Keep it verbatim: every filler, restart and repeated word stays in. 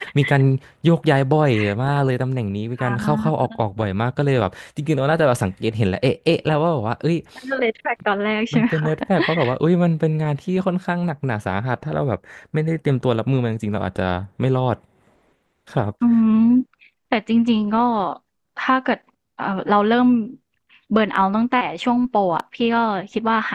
มีการโยกย้ายบ่อยมากเลยตำแหน่งนี้มีอ่การเข้าเข้าออกาออกบ่อยมากก็เลยแบบจริงๆเราน่าจะแบบสังเกตเห็นแล้วเอ๊ะเอ๊ะแล้วว่าแบบว่าเอ้ยก็เลยแทร็กตอนแรกใช่มันเป็นไหมคะเรดแฟลกเพราะแบบว่าเอ้ยมันเป็นงานที่ค่อนข้างหนักหนาสาหัสถ้าเราแบบไม่ได้เตรียมตัวรับมือมันจริงๆเราอาจจะไม่รอดครับอืมแต่จริงๆก็ถ้าเกิดเอ่อเราเริ่มเบิร์นเอาท์ตั้งแต่ช่วงโปรอะพี่ก็คิดว่าห